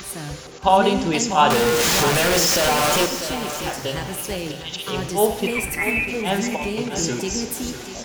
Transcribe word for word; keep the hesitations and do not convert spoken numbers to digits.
According to his father, numerous seraphic have been invoked and spoken to dignity